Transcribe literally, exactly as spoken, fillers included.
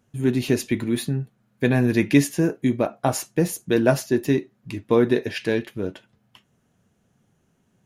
würde ich es begrüßen, wenn ein Register über asbestbelastete Gebäude erstellt wird.